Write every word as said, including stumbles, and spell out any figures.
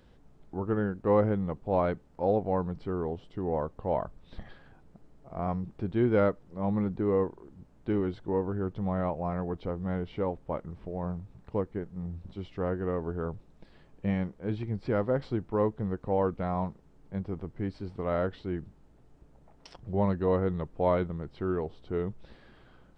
we're going to go ahead and apply all of our materials to our car. Um, to do that, all I'm going to do, a, do is go over here to my outliner, which I've made a shelf button for, and click it and just drag it over here. And as you can see, I've actually broken the car down into the pieces that I actually want to go ahead and apply the materials to.